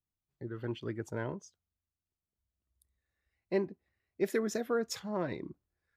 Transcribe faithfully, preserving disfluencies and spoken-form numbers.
it eventually gets announced. And if there was ever a time